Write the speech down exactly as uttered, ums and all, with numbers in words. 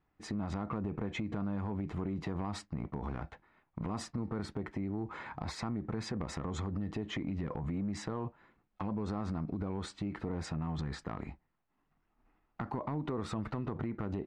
Si na základe prečítaného vytvoríte vlastný pohľad, vlastnú perspektívu a sami pre seba sa rozhodnete, či ide o výmysel alebo záznam udalostí, ktoré sa naozaj stali. Ako autor som v tomto prípade